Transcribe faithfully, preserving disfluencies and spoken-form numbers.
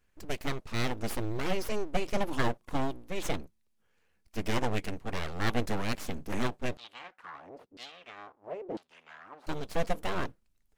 to become part of this amazing beacon of hope called Vision. Together we can put our love into action to help people of our kind build or rebuild their lives on the truth of God.